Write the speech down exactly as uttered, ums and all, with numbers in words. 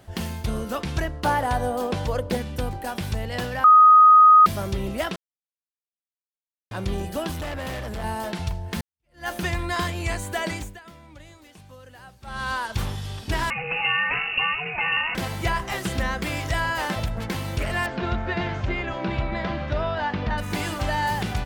Todo preparado porque toca celebrar. Familia, amigos de verdad. La cena ya está lista, un brindis por la paz. Ya es Navidad, que las luces iluminen toda la ciudad.